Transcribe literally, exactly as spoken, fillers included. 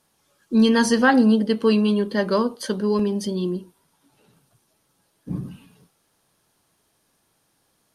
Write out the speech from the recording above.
"Nie nazywali nigdy po imieniu tego, co było między nimi."